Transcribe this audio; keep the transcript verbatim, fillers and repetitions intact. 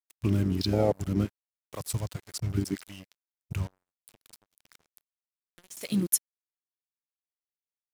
v plné míře a budeme pracovat tak, jak jsme byli zvyklí do... Jste i nuceni